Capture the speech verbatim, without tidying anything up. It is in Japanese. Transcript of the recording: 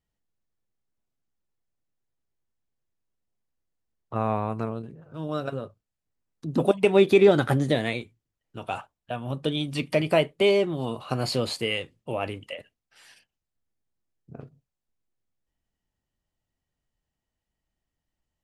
ああ、なるほどね。もうなんか、どこにでも行けるような感じではないのか。じゃあもう本当に実家に帰って、もう話をして終わりみたいな。